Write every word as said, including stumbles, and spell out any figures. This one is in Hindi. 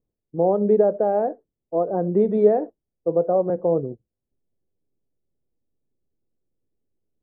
मौन भी रहता है और अंधी भी है, तो बताओ मैं कौन हूँ?